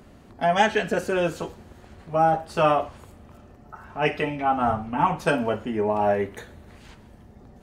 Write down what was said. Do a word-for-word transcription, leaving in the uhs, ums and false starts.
I imagine this is what uh, hiking on a mountain would be like.